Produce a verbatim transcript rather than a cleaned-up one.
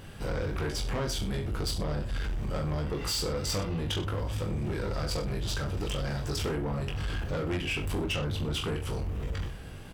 a great surprise for me, because my uh, my books uh, suddenly took off, and we, uh, I suddenly discovered that I had this very wide uh, readership, for which I was most grateful.